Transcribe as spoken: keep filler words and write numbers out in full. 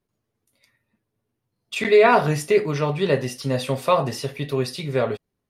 Tuléar restait aujourd'hui la destination phare des circuits touristiques vers le sud.